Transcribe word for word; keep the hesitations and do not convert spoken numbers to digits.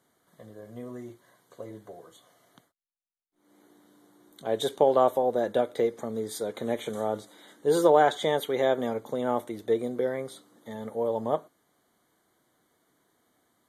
into their newly plated bores. I just pulled off all that duct tape from these uh, connection rods. This is the last chance we have now to clean off these big end bearings and oil them up.